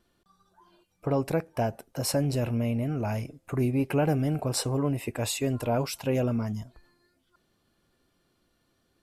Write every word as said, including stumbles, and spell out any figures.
Però el Tractat de Saint-Germain-en-Laye prohibí clarament qualsevol unificació entre Àustria i Alemanya.